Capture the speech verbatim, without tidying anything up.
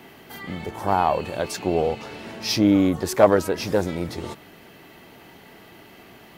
the crowd at school, she discovers that she doesn't need to.